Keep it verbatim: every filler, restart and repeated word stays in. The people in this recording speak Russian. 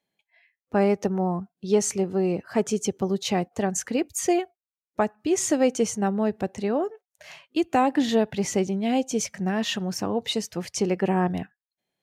Поэтому, если вы хотите получать транскрипции, подписывайтесь на мой Patreon и также присоединяйтесь к нашему сообществу в Телеграме.